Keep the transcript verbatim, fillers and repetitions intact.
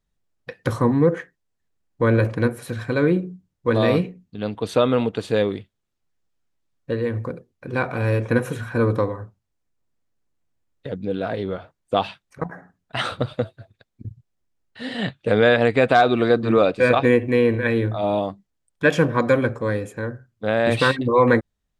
التخمر ولا التنفس الخلوي ولا اه، ايه؟ الانقسام المتساوي. الانق- لا، آه، التنفس الخلوي طبعا. يا ابن اللعيبة صح. صح. تمام، احنا كده تعادل لغاية مم. دلوقتي كده اتنين صح؟ اتنين، ايوه. اه. لا، عشان محضر لك كويس، ها. مش معنى ماشي. ان هو مجال